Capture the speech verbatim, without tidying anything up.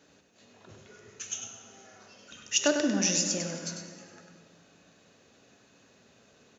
Что ты можешь сделать?